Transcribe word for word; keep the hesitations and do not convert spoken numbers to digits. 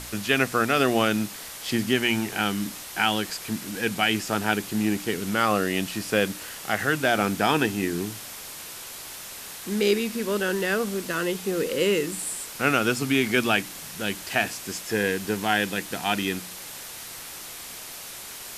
With Jennifer, another one, she's giving um, Alex com- advice on how to communicate with Mallory, and she said, I heard that on Donahue. Maybe people don't know who Donahue is. I don't know. This will be a good, like, like test, is to divide, like, the audience.